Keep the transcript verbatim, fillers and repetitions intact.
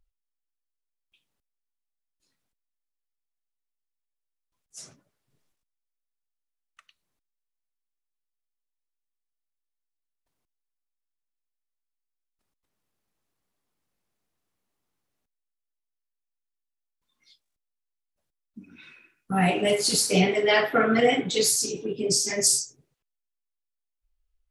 All right, let's just stand in that for a minute and just see if we can sense